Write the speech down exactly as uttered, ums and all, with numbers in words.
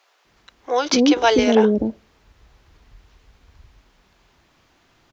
мультики валера